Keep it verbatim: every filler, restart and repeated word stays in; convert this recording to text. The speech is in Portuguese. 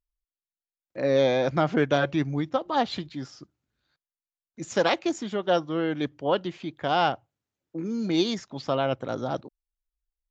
É, na verdade, muito abaixo disso. E será que esse jogador ele pode ficar um mês com o salário atrasado?